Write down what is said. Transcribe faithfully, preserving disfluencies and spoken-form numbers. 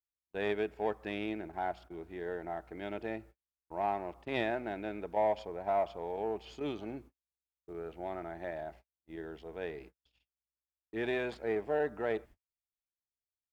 David, fourteen, in high school here in our community. Ronald, ten, and then the boss of the household, Susan, who is one and a half years of age. It is a very great